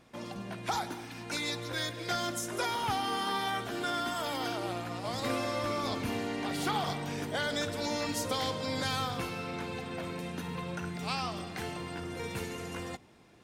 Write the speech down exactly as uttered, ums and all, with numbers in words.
Hey, it did not start now, sure, and it won't stop now.